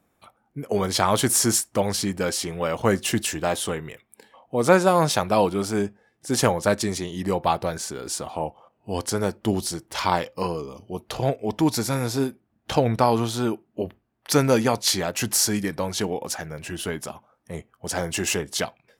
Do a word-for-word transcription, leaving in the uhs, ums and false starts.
我们想要去吃东西的行为会去取代睡眠。我在这样想到，我就是之前我在进行一六八断食的时候，我真的肚子太饿了，我痛，我肚子真的是痛到就是我真的要起来去吃一点东西，我才能去睡着，诶，我才能去睡觉。